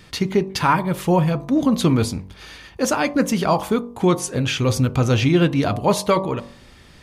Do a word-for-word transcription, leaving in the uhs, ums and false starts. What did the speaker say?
Ticket Tage vorher buchen zu müssen. Es eignet sich auch für kurzentschlossene Passagiere, die ab Rostock oder